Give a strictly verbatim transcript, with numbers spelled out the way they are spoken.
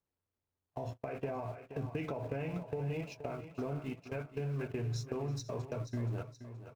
Auch bei der The Bigger Bang Tournee stand Blondie Chaplin mit den Stones auf der Bühne.